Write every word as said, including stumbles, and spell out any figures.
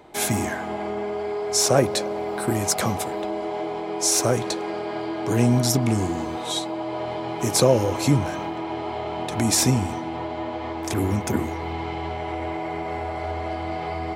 fear. Sight creates comfort. Sight brings the blues. It's all human to be seen through and through.